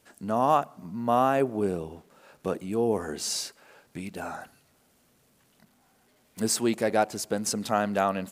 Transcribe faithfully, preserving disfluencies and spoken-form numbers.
Not my will, but yours be done. This week I got to spend some time down in